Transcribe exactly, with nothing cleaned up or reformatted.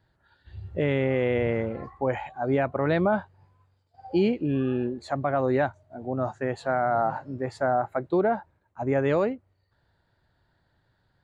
eh, pues había problemas y se han pagado ya algunas de esas, de esas facturas a día de hoy.